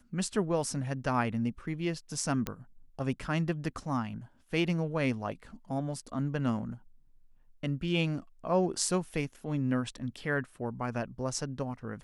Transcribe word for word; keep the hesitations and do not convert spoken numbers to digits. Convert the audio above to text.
Mister Wilson had died in the previous December of a kind of decline, fading away like, almost unbeknown, and being, oh, so faithfully nursed and cared for by that blessed daughter of